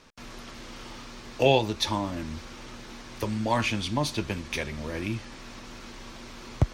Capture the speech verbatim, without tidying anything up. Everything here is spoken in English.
All the time, the Martians must have been getting ready.